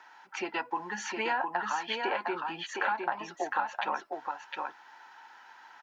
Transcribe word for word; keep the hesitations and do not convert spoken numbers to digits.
der Bundeswehr erreichte er den Dienstgrad eines Oberstleutnants.